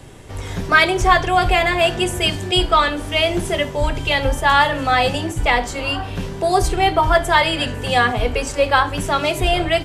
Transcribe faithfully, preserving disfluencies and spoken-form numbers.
Mining छात्रों का कहना है कि सेफ्टी कॉन्फ्रेंस रिपोर्ट के अनुसार माइनिंग स्टैचुरी पोस्ट में बहुत सारी रिक्तियां हैं। पिछले काफ़ी समय से इन